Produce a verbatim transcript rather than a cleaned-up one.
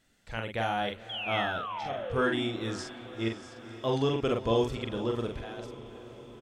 kind of guy. Uh, Chuck Purdy is is a little bit of both. He can deliver the pass.